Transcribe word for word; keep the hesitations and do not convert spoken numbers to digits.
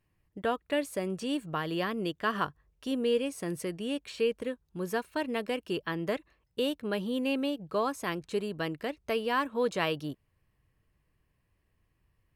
Doctor Sanjeev Balyan ने कहा कि मेरे संसदीय क्षेत्र मुज़फ़्फ़रनगर के अंदर एक महीने में गौ सैंक्चुरी बनकर तैयार हो जाएगी।